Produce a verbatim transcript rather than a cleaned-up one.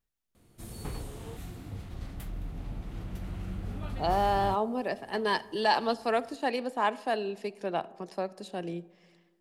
آه عمر أف... انا لا ما اتفرجتش عليه، بس عارفة الفكرة. لا ما اتفرجتش عليه.